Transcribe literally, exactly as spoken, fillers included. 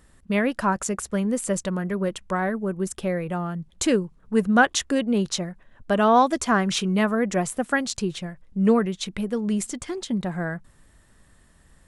Mary Cox explained the system under which Briarwood was carried on, too, with much good nature, but all the time she never addressed the French teacher, nor did she pay the least attention to her.